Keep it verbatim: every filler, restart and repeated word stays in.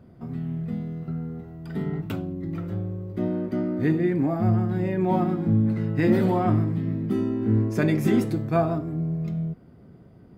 Et moi, et moi, et moi, ça n'existe pas.